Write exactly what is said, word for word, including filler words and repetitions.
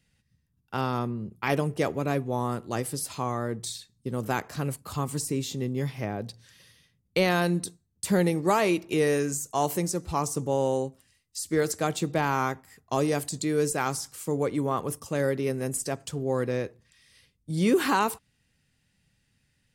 Um, I don't get what I want. Life is hard. You know, that kind of conversation in your head. And turning right is all things are possible. Spirit's got your back. All you have to do is ask for what you want with clarity and then step toward it. You have